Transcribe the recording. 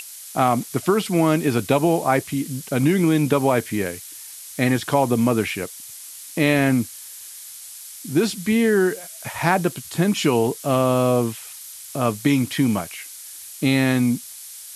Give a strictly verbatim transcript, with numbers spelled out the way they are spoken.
Um, the first one is a double I P, a New England double I P A, and it's called the Mothership. And this beer had the potential of of being too much. And